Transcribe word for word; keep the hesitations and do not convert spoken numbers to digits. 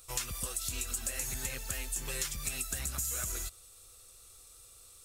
On the fuck shit, I'm back in that bank too bad you can't think I'm strapped like